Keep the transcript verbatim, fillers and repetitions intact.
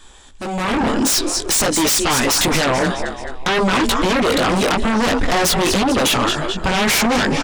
"The Normans," said these spies to Harold, "are not bearded on the upper lip as we English are, but are shorn.